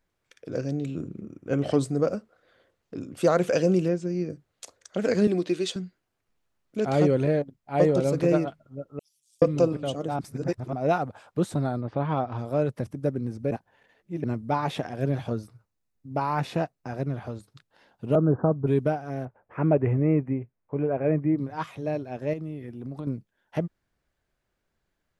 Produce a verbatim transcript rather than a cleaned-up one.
الاغاني ال- الحزن بقى، ال- في عارف اغاني اللي هي زي، عارف الاغاني الموتيفيشن، لا ايوه اللي تحرك، هي ايوه بطل لو انت سجاير، جيم بطل وكده مش عارف وبتاع بس ازاي. إحنا- لا بص انا انا صراحه هغير الترتيب ده بالنسبه لي. انا بعشق اغاني الحزن، بعشق اغاني الحزن. رامي صبري بقى، محمد هنيدي، كل الاغاني دي من احلى الاغاني اللي ممكن احب